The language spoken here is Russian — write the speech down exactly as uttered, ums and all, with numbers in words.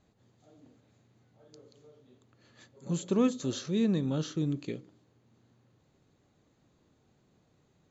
устройство швейной машинки